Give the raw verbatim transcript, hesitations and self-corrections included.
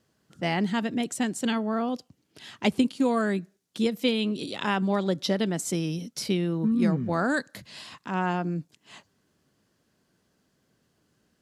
then have it make sense in our world. I think you're giving uh, more legitimacy to mm. your work. Um,